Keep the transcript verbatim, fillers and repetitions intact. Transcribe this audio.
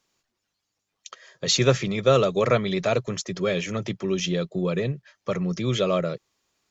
Així definida, la gorra militar constitueix una tipologia coherent per motius alhora.